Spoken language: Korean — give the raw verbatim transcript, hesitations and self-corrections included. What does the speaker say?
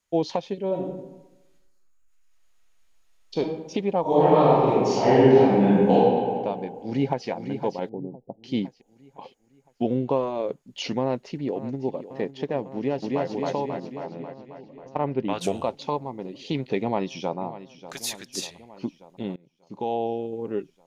뭐 사실은 저 팁이라고 할 만한 게 잘 잡는 법, 그다음에 무리하지 않는 거 말고는 딱히 뭔가 줄 만한 팁이 없는 것 같아. 최대한 무리하지 말고 처음 하니까는 사람들이 맞아. 뭔가 처음 하면은 힘 되게 많이 주잖아. 그치, 그치. 그, 음, 그거를